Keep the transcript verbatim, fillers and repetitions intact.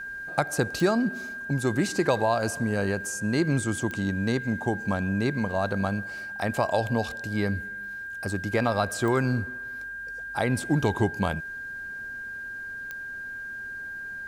akzeptieren. Umso wichtiger war es mir jetzt neben Suzuki, neben Koopman, neben Rademann einfach auch noch die, also die Generation eins unter Koopman.